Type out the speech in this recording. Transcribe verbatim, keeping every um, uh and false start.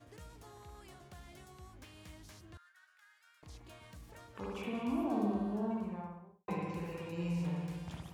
Почему он умер?